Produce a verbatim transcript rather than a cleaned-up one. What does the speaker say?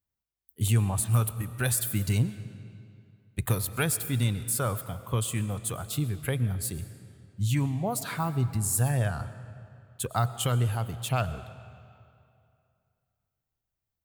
You must not be breastfeeding, because breastfeeding itself can cause you not to achieve a pregnancy. You must have a desire to actually have a child.